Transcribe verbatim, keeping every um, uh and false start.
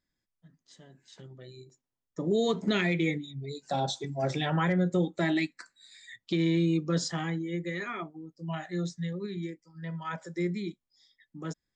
अच्छा अच्छा भाई। तो वो उतना आइडिया नहीं है भाई कास्टिंग वास्टिंग, हमारे में तो होता है लाइक कि बस हाँ ये गया वो तुम्हारे उसने हुई ये तुमने मात दे दी बस।